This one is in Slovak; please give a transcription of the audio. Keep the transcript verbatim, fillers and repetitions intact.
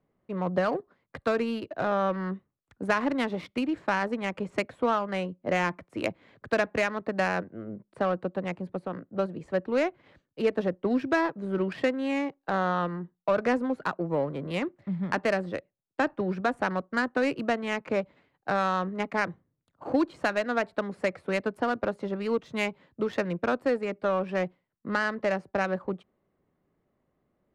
model, ktorý um, zahŕňa, že štyri fázy nejakej sexuálnej reakcie, ktorá priamo teda celé toto nejakým spôsobom dosť vysvetľuje. Je to, že túžba, vzrušenie, um, orgazmus a uvoľnenie. Uh-huh. A teraz, že tá túžba samotná, to je iba nejaké, um, nejaká chuť sa venovať tomu sexu. Je to celé proste, že výlučne duševný proces. Je to, že mám teraz práve chuť